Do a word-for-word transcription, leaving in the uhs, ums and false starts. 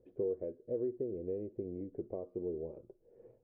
store has everything and anything you could possibly want.